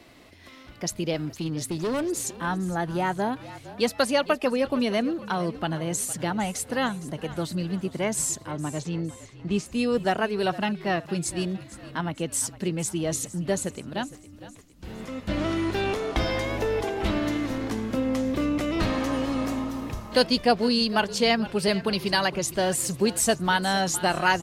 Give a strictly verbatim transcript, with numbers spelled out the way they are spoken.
que estirem fins dilluns amb la Diada, i especial perquè avui acomiadem el Penedès Gamma Extra d'aquest dos mil vint-i-tres, el magazín d'estiu de Ràdio Vilafranca, coincidint amb aquests primers dies de setembre. Tot i que avui marxem, posem punt i final a aquestes vuit setmanes de ràdio